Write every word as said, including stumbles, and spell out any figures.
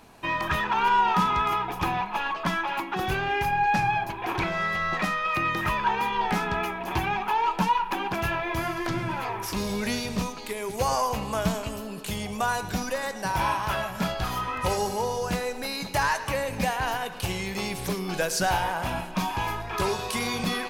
時に